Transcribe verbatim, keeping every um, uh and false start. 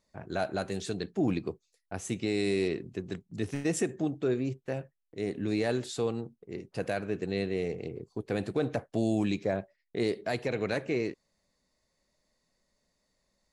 la, la atención del público. Así que desde, desde ese punto de vista, eh, lo ideal son eh, tratar de tener eh, justamente cuentas públicas. Eh, hay que recordar que